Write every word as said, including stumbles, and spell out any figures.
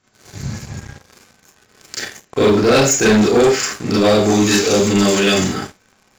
Когда стендофф два будет обновлен?